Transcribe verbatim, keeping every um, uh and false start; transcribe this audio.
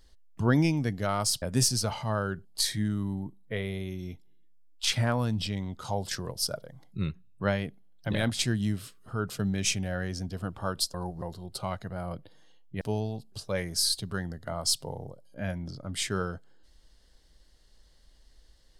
bringing the gospel. This is a hard to a challenging cultural setting, mm. right? I mean, yeah. I'm sure you've heard from missionaries in different parts of the world who'll talk about a full place to bring the gospel. And I'm sure